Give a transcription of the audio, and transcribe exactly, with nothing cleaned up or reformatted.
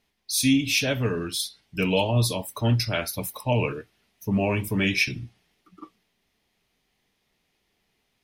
See Cheever's The Laws of Contrast of Color for more information.